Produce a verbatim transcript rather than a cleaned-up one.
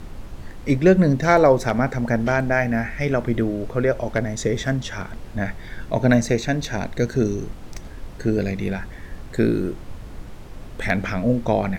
อีกเรื่องหนึ่งถ้าเราสามารถทำการบ้านได้นะให้เราไปดูเขาเรียก organization chart นะ organization chart ก็คือคืออะไรดีล่ะคือแผนผังองค์กร